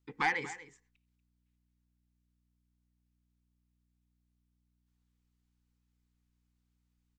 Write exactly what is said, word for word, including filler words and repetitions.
pares.